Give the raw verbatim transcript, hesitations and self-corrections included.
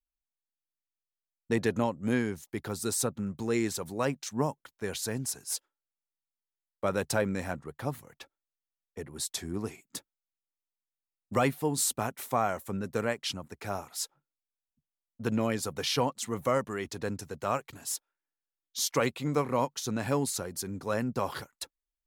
They did not move because the sudden blaze of light rocked their senses. By the time they had recovered, it was too late. Rifles spat fire from the direction of the cars. The noise of the shots reverberated into the darkness, striking the rocks on the hillsides in Glen Dochart.